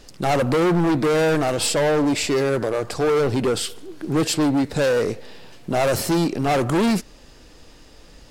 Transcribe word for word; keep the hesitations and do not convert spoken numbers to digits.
Not a burden we bear, not a sorrow we share, but our toil he does richly repay. Not a thief, not a grief